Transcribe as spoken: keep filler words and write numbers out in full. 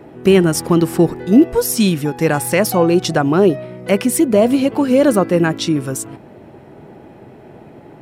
Apenas quando for impossível ter acesso ao leite da mãe é que se deve recorrer às alternativas.